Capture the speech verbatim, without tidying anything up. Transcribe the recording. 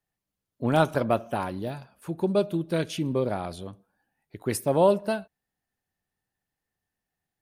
Un'altra battaglia fu combattuta a Chimborazo e questa volta